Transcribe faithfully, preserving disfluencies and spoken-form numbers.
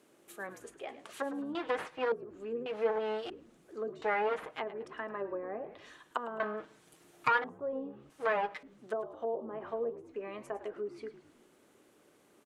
firms the skin. For me, this feels really, really luxurious every time I wear it. Um, honestly, like the whole, my whole experience at the Hoosuit